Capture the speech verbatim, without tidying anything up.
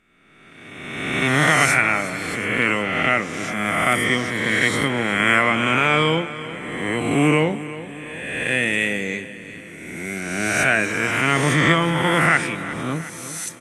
Pero claro, espacios, contexto como me he abandonado, seguro. Eh, es una posición